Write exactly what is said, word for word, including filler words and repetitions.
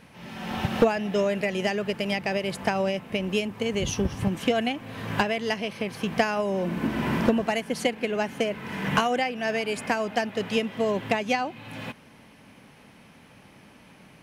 cuando en realidad lo que tenía que haber estado es pendiente de sus funciones, haberlas ejercitado como parece ser que lo va a hacer ahora y no haber estado tanto tiempo callado.